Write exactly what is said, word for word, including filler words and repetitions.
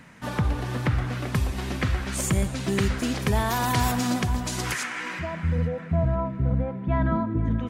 Cette petite flamme, sous des pianos, sous